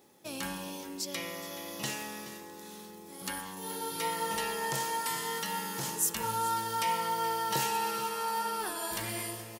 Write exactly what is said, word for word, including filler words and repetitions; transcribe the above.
Angel.